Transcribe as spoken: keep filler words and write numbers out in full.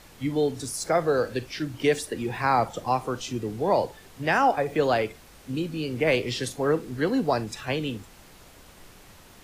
you will discover the true gifts that you have to offer to the world. Now I feel like me being gay is just really one tiny